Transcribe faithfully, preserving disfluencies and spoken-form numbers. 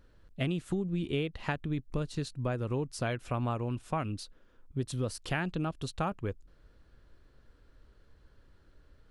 Any food we ate had to be purchased by the roadside from our own funds, which was scant enough to start with.